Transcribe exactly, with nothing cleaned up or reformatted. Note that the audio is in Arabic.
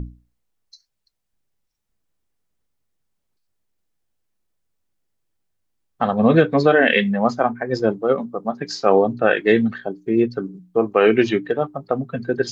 أنا من وجهة نظري إن مثلا حاجة زي البايو انفورماتكس، أو أنت جاي من خلفية بتوع البيولوجي وكده، فأنت ممكن تدرس